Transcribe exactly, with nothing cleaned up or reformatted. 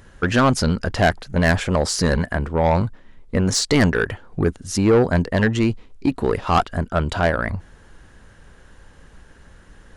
For Johnson attacked the national sin and wrong in the Standard with zeal and energy equally hot and untiring.